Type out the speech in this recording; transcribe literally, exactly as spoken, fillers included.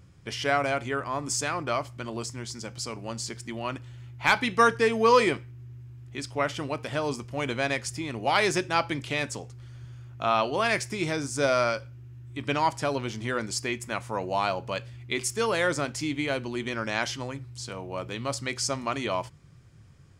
A shout out here on the Sound Off. Been a listener since episode one sixty-one. Happy birthday, William! His question, what the hell is the point of N X T and why has it not been canceled? Uh, well, N X T has uh, been off television here in the States now for a while, but it still airs on T V, I believe, internationally, so uh, they must make some money off.